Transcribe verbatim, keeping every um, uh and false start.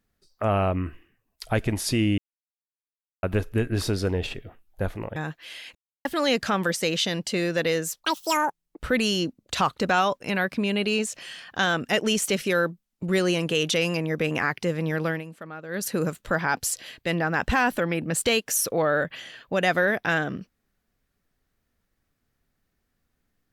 um, I can see uh, this, this is an issue, definitely. Yeah, definitely a conversation too that is, I feel, pretty talked about in our communities, um, at least if you're really engaging and you're being active and you're learning from others who have perhaps been down that path or made mistakes or whatever. Um,